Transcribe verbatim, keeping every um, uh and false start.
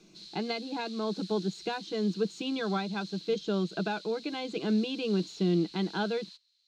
and that he had multiple discussions with senior White House officials about organizing a meeting with Sun and others